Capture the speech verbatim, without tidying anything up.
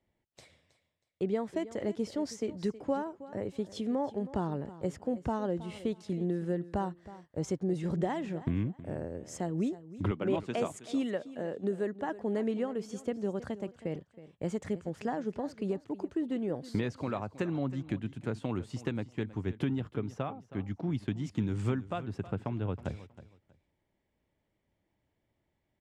Eh bien en fait, la question c'est de quoi euh, effectivement on parle. Est-ce qu'on parle du fait qu'ils ne veulent pas euh, cette mesure d'âge ? mmh. euh, Ça oui. Globalement, mais c'est ça. Est-ce qu'ils euh, ne veulent pas qu'on améliore le système de retraite actuel ? Et à cette réponse-là, je pense qu'il y a beaucoup plus de nuances. Mais est-ce qu'on leur a tellement dit que de toute façon le système actuel pouvait tenir comme ça, que du coup ils se disent qu'ils ne veulent pas de cette réforme des retraites ?